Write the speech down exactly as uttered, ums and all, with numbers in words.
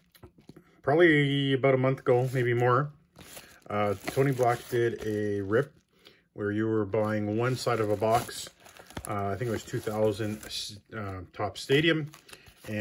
probably about a month ago, maybe more, uh, Tony Black did a rip where you were buying one side of a box. Uh, I think it was two thousand uh, Topps Stadium.